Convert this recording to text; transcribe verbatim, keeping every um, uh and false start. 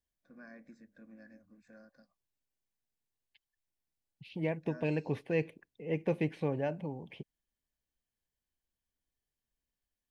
तो मैं IT sector में जाने का सोच रहा था। यार तू क्या? पहले कुछ तो एक एक तो फिक्स हो जा तू।